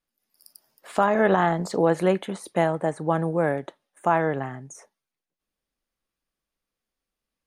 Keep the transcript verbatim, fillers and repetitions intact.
Firelands was later spelled as one word, Firelands.